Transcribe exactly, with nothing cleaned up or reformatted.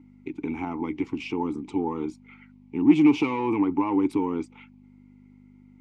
and have like different shows and tours and regional shows and like Broadway tours.